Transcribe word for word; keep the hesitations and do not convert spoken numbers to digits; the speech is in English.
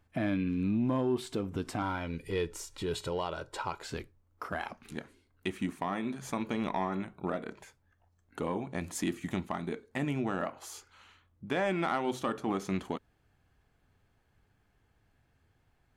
And most of the time, it's just a lot of toxic crap. Yeah. If you find something on Reddit, go and see if you can find it anywhere else. Then I will start to listen to it.